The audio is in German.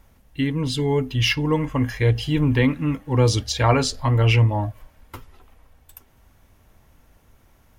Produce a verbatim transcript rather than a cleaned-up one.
Ebenso die Schulung von kreativem Denken oder soziales Engagement.